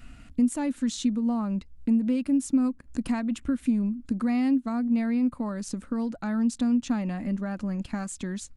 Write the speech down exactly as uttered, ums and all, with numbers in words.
In ciphers she belonged. In the bacon smoke, the cabbage perfume, the grand Wagnerian chorus of hurled ironstone china and rattling casters.